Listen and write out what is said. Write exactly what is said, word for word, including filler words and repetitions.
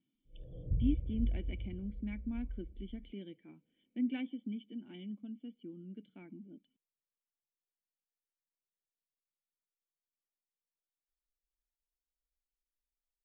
Dies dient als Erkennungsmerkmal christlicher Kleriker, wenngleich es nicht in allen Konfessionen getragen wird.